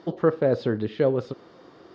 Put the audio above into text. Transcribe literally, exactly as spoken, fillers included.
professor to show us